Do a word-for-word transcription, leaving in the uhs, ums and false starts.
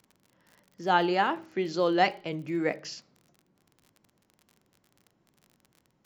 Zalia Frisolac and Durex